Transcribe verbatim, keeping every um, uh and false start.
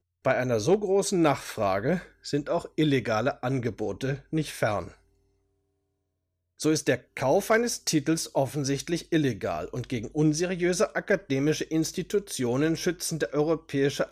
Bei einer so großen Nachfrage sind auch illegale Angebote nicht fern. So ist der Kauf eines Titels offensichtlich illegal und gegen unseriöse akademische Institutionen schützende europäische